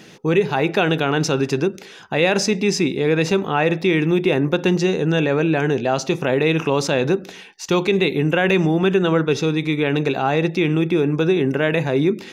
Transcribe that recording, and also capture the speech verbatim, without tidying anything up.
ഒരു ഹൈക്കാണ് കാണാൻ സാധിച്ചത്. I R C T C ഏകദേശം ആയിരത്തി എഴുന്നൂറ്റി അൻപത്തഞ്ച് എന്ന ലെവലിലാണ് ലാസ്റ്റ് ഫ്രൈഡേയിൽ ക്ലോസ് ആയത്. സ്റ്റോക്കിൻ്റെ ഇൻട്രാഡേ മൂവ്മെൻറ്റ് നമ്മൾ പരിശോധിക്കുകയാണെങ്കിൽ ആയിരത്തി എണ്ണൂറ്റി ഒൻപത് ഇൻട്രാഡേ ഹൈയും